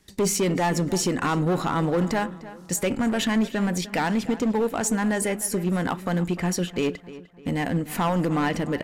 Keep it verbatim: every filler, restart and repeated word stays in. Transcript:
bisschen da so ein bisschen Arm hoch, Arm runter. Das denkt man wahrscheinlich, wenn man sich gar nicht mit dem Beruf auseinandersetzt, so wie man auch vor einem Picasso steht, wenn er einen Faun gemalt hat mit